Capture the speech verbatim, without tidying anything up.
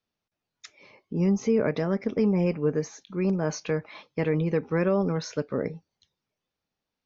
Yunzi are delicately made with a green luster, yet are neither brittle nor slippery.